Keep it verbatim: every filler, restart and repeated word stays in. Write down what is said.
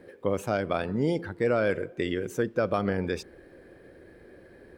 こう裁判にかけられるっていうそういった場面でした。